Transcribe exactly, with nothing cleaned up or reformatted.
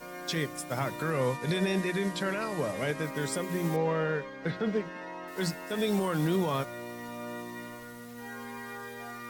chicks, the hot girl, it didn't it didn't turn out well, right? That there's something more, there's something, there's something more nuanced